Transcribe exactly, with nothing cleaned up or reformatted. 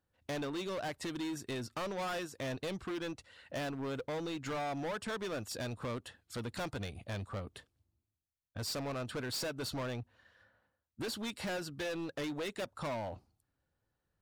and illegal activities is unwise and imprudent and would only draw more turbulence, end quote, for the company, end quote. As someone on Twitter said this morning, this week has been a wake-up call.